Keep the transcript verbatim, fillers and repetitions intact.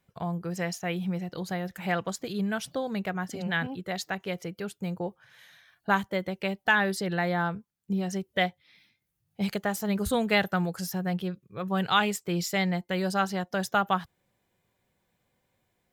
on kyseessä ihmiset usein, jotka helposti innostuu, minkä mä siis mm-hmm. näen itsestäkin, että sit just niinku lähtee tekemään täysillä ja, ja sitten ehkä tässä niinku sun kertomuksessa jotenkin voin aistia sen, että jos asiat olisi tapahtunut